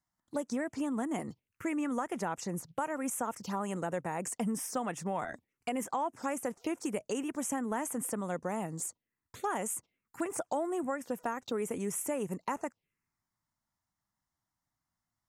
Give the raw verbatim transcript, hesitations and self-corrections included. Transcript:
Like European linen, premium luggage options, buttery soft Italian leather bags, and so much more. And is all priced at fifty to eighty percent less than similar brands. Plus, Quince only works with factories that use safe and ethical